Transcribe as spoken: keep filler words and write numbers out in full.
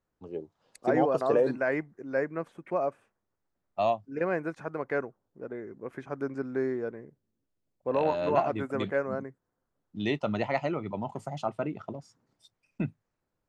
من غيره. في ايوه، مواقف انا قصدي تلاقي. اللعيب اللعيب نفسه توقف. اه. ليه ما ينزلش حد مكانه يعني؟ ما فيش حد ينزل ليه يعني؟ ولا هو آه، ممنوع لا حد بيبقى, ينزل بيبقى مكانه يعني؟ ليه؟ طب ما دي حاجه حلوه، بيبقى موقف وحش على الفريق خلاص.